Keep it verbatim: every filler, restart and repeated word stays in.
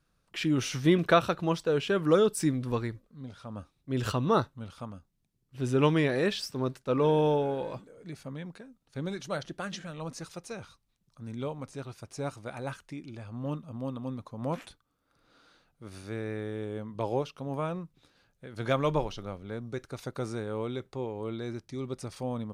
כשיושבים ככה כמו שאתה יושב, לא יוצאים דברים. מלחמה. מלחמה. מלחמה. וזה לא מייאש? זאת אומרת, אתה לא... לפעמים כן. לפעמים, תשמע, יש לי פאנצ'ים שאני לא מצליח לפצח. אני לא מצליח לפצח, והלכתי להמון המון המון מקומות, ובראש כמובן, וגם לא בראש אגב, לבית קפה כזה, או לפה, או לאיזה טיול בצפון, עם